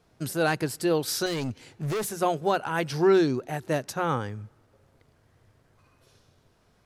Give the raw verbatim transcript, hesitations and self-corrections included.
that I could still sing. This is on what I drew at that time.